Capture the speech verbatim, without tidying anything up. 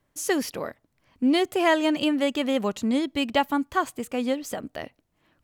Zoo Store. Nu till helgen inviger vi vårt nybyggda fantastiska djurcenter.